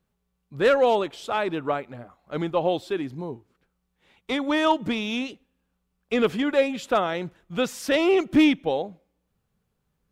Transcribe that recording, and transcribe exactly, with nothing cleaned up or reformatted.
They're all excited right now. I mean, the whole city's moved. It will be, in a few days' time, the same people